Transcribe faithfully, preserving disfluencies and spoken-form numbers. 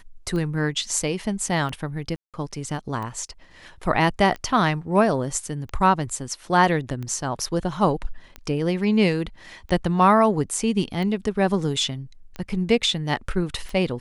to emerge safe and sound from her difficulties at last, for at that time royalists in the provinces flattered themselves with a hope, daily renewed, that the morrow would see the end of the Revolution, a conviction that proved fatal